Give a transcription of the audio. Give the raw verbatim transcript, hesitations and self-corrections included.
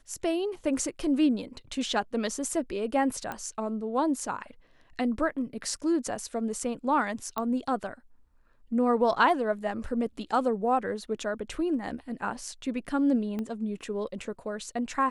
Spain thinks it convenient to shut the Mississippi against us on the one side, and Britain excludes us from the Saint Lawrence on the other. Nor will either of them permit the other waters which are between them and us to become the means of mutual intercourse and traffic.